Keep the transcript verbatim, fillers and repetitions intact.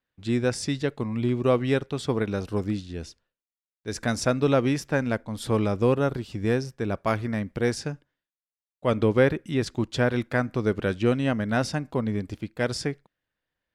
Gida silla con un libro abierto sobre las rodillas, descansando la vista en la consoladora rigidez de la página impresa, cuando ver y escuchar el canto de Brajoni amenazan con identificarse